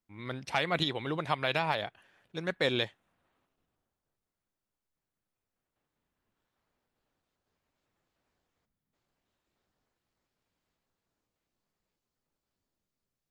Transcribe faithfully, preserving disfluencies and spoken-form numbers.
มันใช้มาทีผมไม่รู้มันทำอะไรได้อะเล่นไม่เป็นเลย